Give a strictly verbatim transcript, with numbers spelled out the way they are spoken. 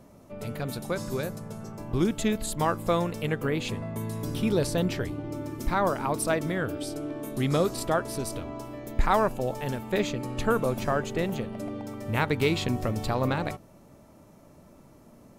and comes equipped with Bluetooth smartphone integration, keyless entry, power outside mirrors, remote start system, powerful and efficient turbocharged engine, navigation from Telematic,